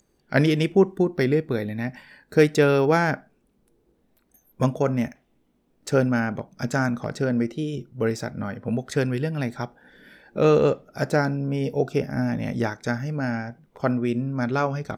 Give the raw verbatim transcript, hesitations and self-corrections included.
อันนี้อันนี้พูดพูดไปเรื่อยเปื่อยเลยนะเคยเจอว่าบางคนเนี่ยเชิญมาบอกอาจารย์ขอเชิญไปที่บริษัทหน่อยผมบอกเชิญไปเรื่องอะไรครับเอออาจารย์มี โอ เค อาร์ เนี่ยอยากจะให้มาคอนวินส์มาเล่าให้กับ